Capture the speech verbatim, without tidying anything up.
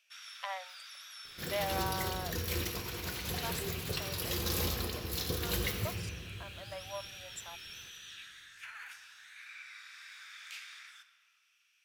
and there are plastic chambers um, and they warm the inside.